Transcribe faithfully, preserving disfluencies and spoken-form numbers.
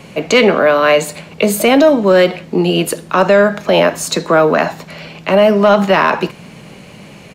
I didn't realize is sandalwood needs other plants to grow with. And I love that because